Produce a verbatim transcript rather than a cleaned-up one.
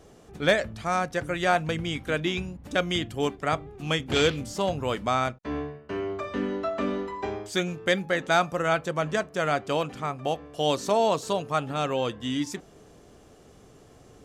และถ้าจักรยานไม่มีกระดิ่งจะมีโทษปรับไม่เกินสองร้อยบาทซึ่งเป็นไปตามพระราชบัญญัติจราจรทางบกพ.ศ. สองพันห้าร้อยยี่สิบ